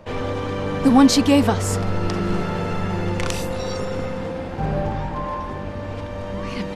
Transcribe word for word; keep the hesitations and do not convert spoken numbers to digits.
The one she gave us.